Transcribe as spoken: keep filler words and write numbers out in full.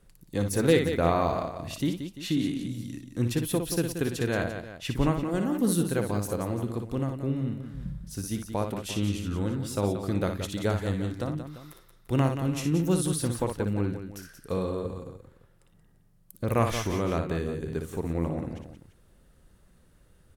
Eu înțeleg, dar știi? Și încep să observ trecerea aia. Și până acum, eu n-am văzut treaba asta, la modul că până acum, să zic patru cinci luni, sau când a câștigat Hamilton, până atunci nu văzusem foarte mult uh, rush-ul ăla de, de Formula unu.